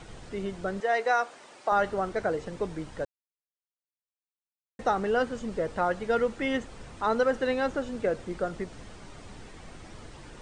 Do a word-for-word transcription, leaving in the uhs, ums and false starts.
Hit बन जाएगा part one का कलेक्शन को बीट कर। तमिलनाडु स्टेशन के थर्टी का रुपीज़, आंध्र प्रदेश तेलंगाना स्टेशन के थ्री